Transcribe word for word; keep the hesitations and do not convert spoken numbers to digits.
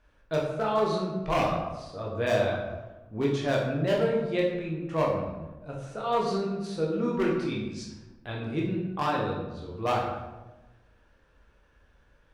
A thousand paths are there which have never yet been trodden, a thousand salubrities and hidden islands of life.